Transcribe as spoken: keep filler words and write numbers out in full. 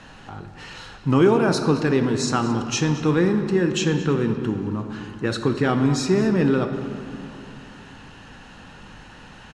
Noi ora ascolteremo il Salmo centoventi e il centoventuno. Li ascoltiamo insieme.